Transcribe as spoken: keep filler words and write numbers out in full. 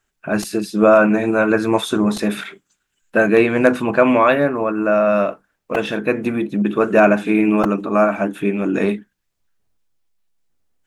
حاسس بقى ان احنا لازم افصل واسافر. انت جاي منك في مكان معين ولا ولا الشركات دي بت- بتودي على فين، ولا مطلع رحلات فين، ولا ايه؟